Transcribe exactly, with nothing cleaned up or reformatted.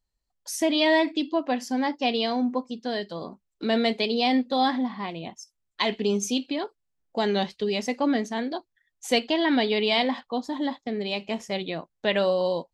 Sería del tipo de persona que haría un poquito de todo. Me metería en todas las áreas. Al principio, cuando estuviese comenzando, sé que la mayoría de las cosas las tendría que hacer yo, pero